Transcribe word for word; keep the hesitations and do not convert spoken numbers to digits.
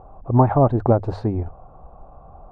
My heart is glad to see you.